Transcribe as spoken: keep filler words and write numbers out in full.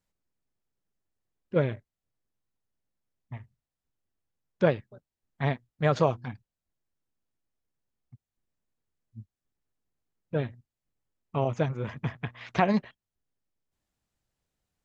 对，哎，对，哎，没有错，哎，对，哦，这样子，可能